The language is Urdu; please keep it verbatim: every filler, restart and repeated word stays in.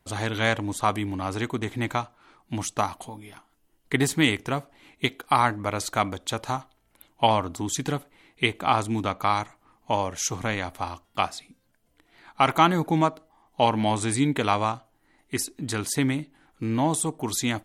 ظاہر غیر مساوی مناظرے کو دیکھنے کا مشتاق ہو گیا کہ جس میں ایک طرف ایک آٹھ برس کا بچہ تھا اور دوسری طرف ایک آزمودہ کار اور شہرہ آفاق قاضی۔ ارکان حکومت اور معززین کے علاوہ اس جلسے میں نو سو کرسیاں